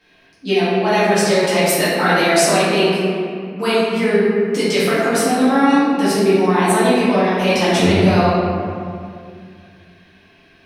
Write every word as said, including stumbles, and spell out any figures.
you know, whatever stereotypes that are there. So I think when you're the different person in the room, there's going to be more eyes on you. People are going to pay attention and go,